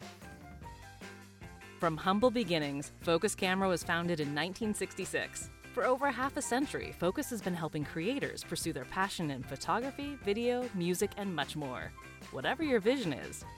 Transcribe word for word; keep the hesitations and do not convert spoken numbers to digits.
From humble beginnings, Focus Camera was founded in nineteen sixty-six. For over half a century, Focus has been helping creators pursue their passion in photography, video, music, and much more. Whatever your vision is,